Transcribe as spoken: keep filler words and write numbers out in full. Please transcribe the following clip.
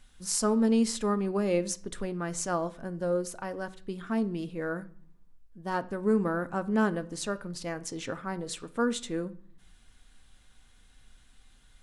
So many stormy waves between myself and those I left behind me here, that the rumor of none of the circumstances your Highness refers to